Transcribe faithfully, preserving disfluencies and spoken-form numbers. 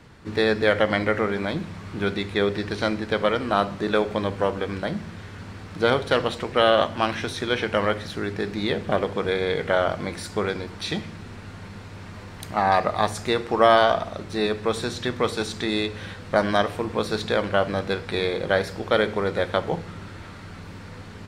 দেওয়াটা ম্যান্ডেটরি নাই, যদি কেউ দিতে চান দিতে পারেন, না দিলেও কোনো প্রবলেম নাই। যাই হোক, চার পাঁচ টুকরা মাংস ছিল, সেটা আমরা খিচুড়িতে দিয়ে ভালো করে এটা মিক্স করে নিচ্ছি। আর আজকে পুরা যে প্রসেসটি প্রসেসটি রান্নার ফুল প্রসেসটি আমরা আপনাদেরকে রাইস কুকারে করে দেখাবো।